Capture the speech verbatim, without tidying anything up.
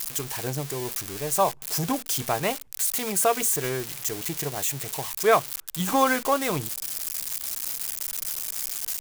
좀 다른 성격으로 분류를 해서 구독 기반의 스트리밍 서비스를 이제 오티티로 봐주시면 될 것 같고요. 이거를 꺼내온